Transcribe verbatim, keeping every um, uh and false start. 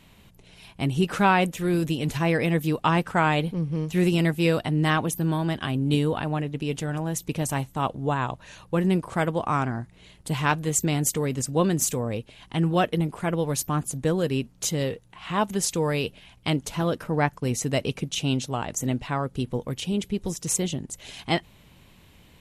And he cried through the entire interview. I cried mm-hmm. through the interview. And that was the moment I knew I wanted to be a journalist, because I thought, wow, what an incredible honor to have this man's story, this woman's story, and what an incredible responsibility to have the story and tell it correctly so that it could change lives and empower people or change people's decisions. And